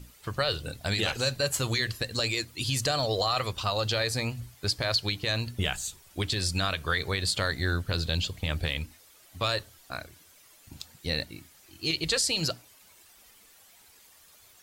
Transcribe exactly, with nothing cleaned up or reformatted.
for president. I mean, yes. that, that's the weird thing. Like, it, he's done a lot of apologizing this past weekend. Yes. Which is not a great way to start your presidential campaign. But, uh, yeah, it, it just seems